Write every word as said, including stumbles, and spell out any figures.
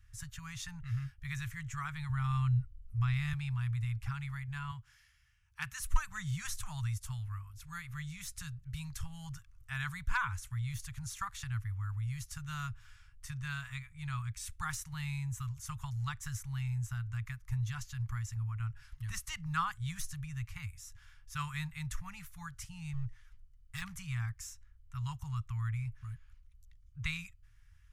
situation. Mm-hmm. Because if you're driving around Miami, Miami-Dade County right now, at this point, we're used to all these toll roads, right? We're used to being told at every pass. We're used to construction everywhere. We're used to the to the you know express lanes, the so-called Lexus lanes that, that get congestion pricing and whatnot. Yep. This did not used to be the case. So in, in twenty fourteen, M D X, the local authority, right. they